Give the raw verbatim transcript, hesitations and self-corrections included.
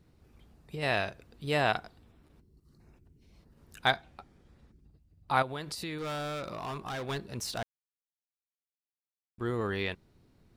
Yeah, yeah. I I went to uh um, I went and st- brewery and